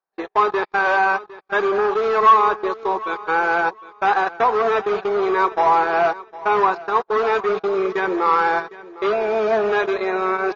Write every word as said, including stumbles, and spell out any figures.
قدحا فالمغيرات صبحا فأثرن به نقعا فوسطن به جمعا إن الإنسان